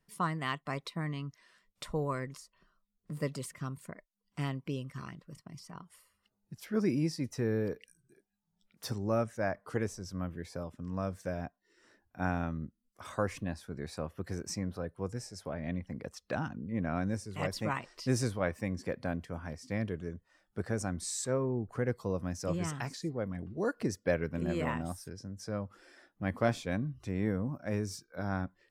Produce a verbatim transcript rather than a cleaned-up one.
find that by turning towards the discomfort and being kind with myself. It's really easy to to love that criticism of yourself and love that um, harshness with yourself, because it seems like, well, this is why anything gets done, you know, and this is That's why th- right. this is why things get done to a high standard. And because I'm so critical of myself yes. is actually why my work is better than everyone yes. else's. And so my question to you is, uh,